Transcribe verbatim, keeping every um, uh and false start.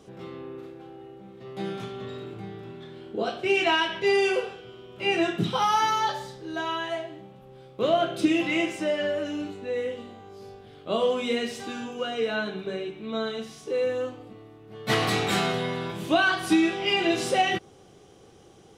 What did I do in a past life, oh, to deserve this? Oh yes, the way I made myself far too innocent.